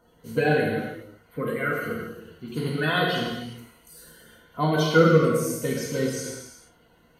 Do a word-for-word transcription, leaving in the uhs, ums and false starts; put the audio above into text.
belly for the airflow. You can imagine how much turbulence takes place